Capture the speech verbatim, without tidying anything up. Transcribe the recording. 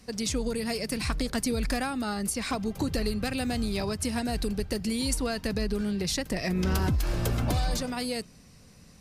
شغور الهيئة الحقيقة والكرامة انسحاب كتل برلمانية واتهامات بالتدليس وتبادل للشتائم. وجمعيات